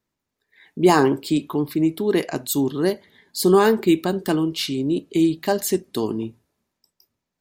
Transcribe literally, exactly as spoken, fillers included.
Bianchi con finiture azzurre sono anche i pantaloncini e i calzettoni.